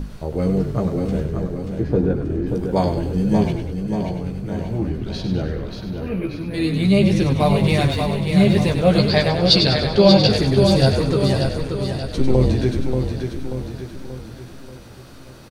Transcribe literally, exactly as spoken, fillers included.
아버님은 아버님은 아버님은 fazer bảo ni ni niမှုတွေရှင်းပြခဲ့ပါရှင်းပြခဲ့ပါဒီငင်းငင်းဖြစ်စဉ်ကိုပါဝင်ခြင်းအဖြစ်ငင်းငင်းဖြစ်စဉ်ဘယ်တော့ခိုင်အောင်ရှိတာတွန်းဖြစ်စဉ်မျိုးဆရာတို့တို့ပြရတို့တို့ပြကျွန်တော်ဒီဒီကျွန်တော်ဒီဒီ